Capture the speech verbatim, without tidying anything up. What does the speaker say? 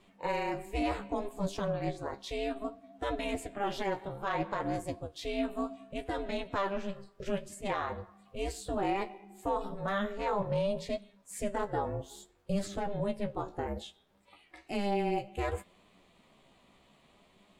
é, ver como funciona o legislativo. Também esse projeto vai para o executivo e também para o judiciário. Isso é formar realmente cidadãos. Isso é muito importante. É, quero